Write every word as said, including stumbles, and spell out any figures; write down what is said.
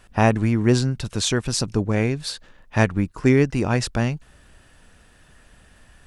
Had we risen to the surface of the waves? Had we cleared the ice bank?